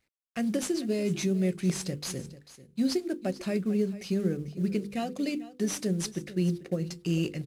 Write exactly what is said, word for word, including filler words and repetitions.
And this is where geometry steps in. Using the Pythagorean theorem, we can calculate distance between point A and